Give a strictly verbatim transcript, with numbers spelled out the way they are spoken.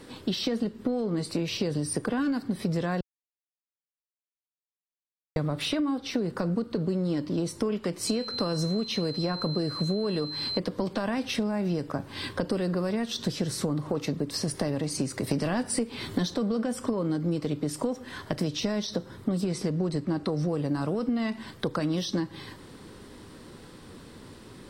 исчезли, полностью исчезли с экранов, но федеральные я вообще молчу, их как будто бы нет. Есть только те, кто озвучивает якобы их волю. Это полтора человека, которые говорят, что Херсон хочет быть в составе Российской Федерации, на что благосклонно Дмитрий Песков отвечает, что ну, если будет на то воля народная, то, конечно,